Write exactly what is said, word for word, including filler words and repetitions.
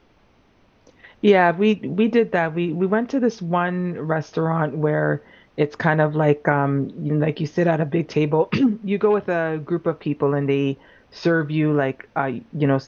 Yeah, we we did that. We we went to this one restaurant where it's kind of like um you know, like you sit at a big table. You go with a group of people and they serve you like uh you know